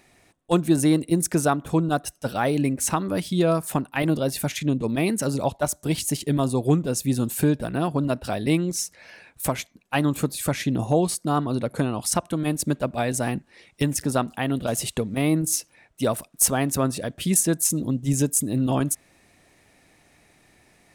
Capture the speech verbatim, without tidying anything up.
Und wir sehen insgesamt hundertdrei Links haben wir hier von einunddreißig verschiedenen Domains. Also auch das bricht sich immer so runter, das ist wie so ein Filter, ne? hundertdrei Links, einundvierzig verschiedene Hostnamen, also da können auch Subdomains mit dabei sein. Insgesamt einunddreißig Domains, die auf zweiundzwanzig I Ps sitzen und die sitzen in neunzehn